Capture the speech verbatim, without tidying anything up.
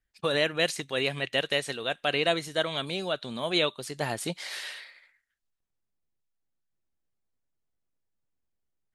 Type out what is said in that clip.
poder ver si podías meterte a ese lugar para ir a visitar a un amigo, a tu novia o cositas así.